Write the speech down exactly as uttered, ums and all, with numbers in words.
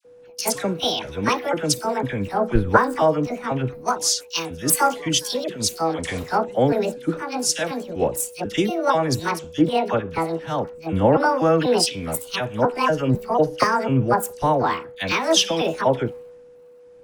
Test compare. The microtransformer can cope with one thousand two hundred watts, and this huge T V transformer can cope only with two hundred seventy watts. The T V one is much bigger but it doesn't help. The normal welding machine must have not less than four thousand watts power, and I will show you how to